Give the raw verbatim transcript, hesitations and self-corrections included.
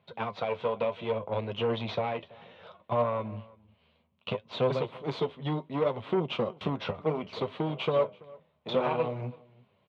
outside of Philadelphia on the Jersey side. Um, so it's, like, a, it's a you you have a food truck. Food truck. Food truck. It's a food truck. So um,